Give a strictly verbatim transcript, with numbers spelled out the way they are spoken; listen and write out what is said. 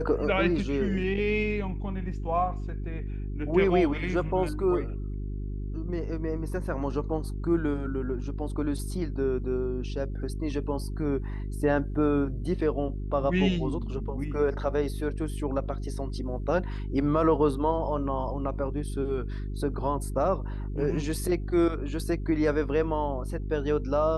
Il a oui, été je... tué, on connaît l'histoire, c'était le oui, oui, oui, je pense que... Oui. Mais, mais, mais sincèrement, je pense que le, le, le, je pense que le style de, de Cheb Hosni, je pense que c'est un peu différent par rapport oui, aux autres. Je pense oui. qu'elle travaille surtout sur la partie sentimentale. Et malheureusement, on a, on a perdu ce, ce grand star. Mm-hmm. Euh, je sais que, je sais qu'il y avait vraiment cette période-là.